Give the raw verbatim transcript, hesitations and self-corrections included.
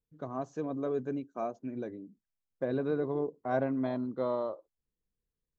कहाँ से मतलब इतनी खास नहीं लगी। पहले तो देखो आयरन मैन का